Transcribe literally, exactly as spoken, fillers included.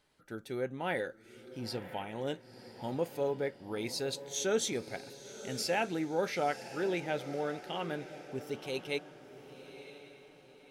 to admire. He's a violent, homophobic, racist sociopath. And sadly, Rorschach really has more in common with the K K K.